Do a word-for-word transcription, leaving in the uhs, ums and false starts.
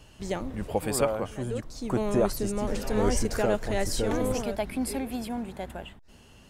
bien. Du professeur, quoi. Il y a d'autres qui vont justement, justement essayer de faire leur création. C'est que tu n'as qu'une seule vision du tatouage.